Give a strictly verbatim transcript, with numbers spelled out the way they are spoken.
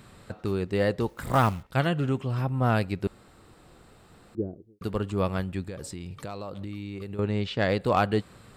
Satu itu yaitu kram, karena duduk lama gitu. Ya, itu perjuangan juga sih. Kalau di Indonesia itu ada